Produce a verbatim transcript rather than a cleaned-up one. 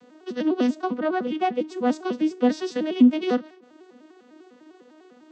Deducens con probabilidad de chubascos dispersos en el interior.